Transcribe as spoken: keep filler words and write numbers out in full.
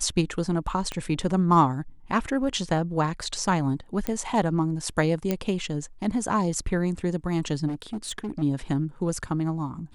speech was an apostrophe to the Mar, after which Zeb waxed silent, with his head among the spray of the acacias, and his eyes peering through the branches in acute scrutiny of him who was coming along.